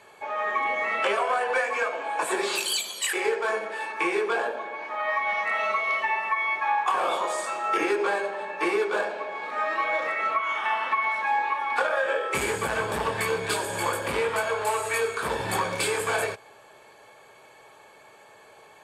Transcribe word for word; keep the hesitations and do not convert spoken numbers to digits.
Everybody back up. I said, everybody, everybody. Uh, everybody, everybody. Hey, everybody wanna be a dope boy. Everybody wanna be a coke boy. Everybody.